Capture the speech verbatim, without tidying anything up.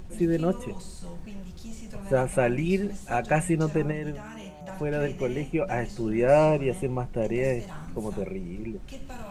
y de noche. O sea, salir a casi no tener fuera del colegio a estudiar y hacer más tareas es como terrible.